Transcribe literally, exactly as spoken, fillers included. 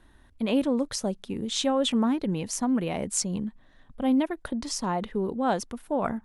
And Ada looks like you. She always reminded me of somebody I had seen, but I never could decide who it was before.